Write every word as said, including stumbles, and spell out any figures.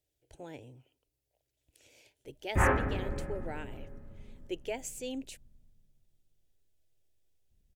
playing. The guests began to arrive. The guests seemed